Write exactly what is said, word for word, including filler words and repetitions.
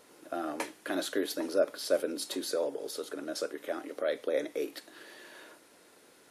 um, kind of screws things up because seven's two syllables, so it's going to mess up your count. You'll probably play an eight.